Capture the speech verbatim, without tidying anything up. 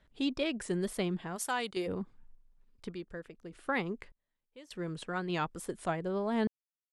He digs in the same house I do. To be perfectly frank, his rooms are on the opposite side of the land.